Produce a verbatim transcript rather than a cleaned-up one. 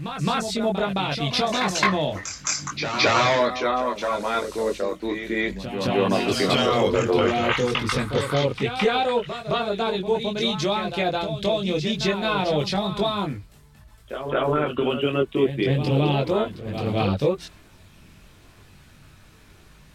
Massimo Brambati, ciao Massimo. Ciao, ciao, ciao Marco, ciao a tutti. Ciao, buongiorno a tutti. Ciao, ti sento forte e chiaro. Vado a dare il buon pomeriggio anche ad Antonio Di Gennaro. Ciao Antoine. Ciao, ciao Marco, buongiorno a tutti. Ben trovato, ben trovato.